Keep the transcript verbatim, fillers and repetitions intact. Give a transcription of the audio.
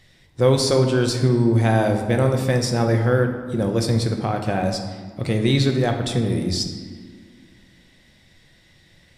Those soldiers who have been on the fence, now they heard, you know, listening to the podcast, okay, these are the opportunities.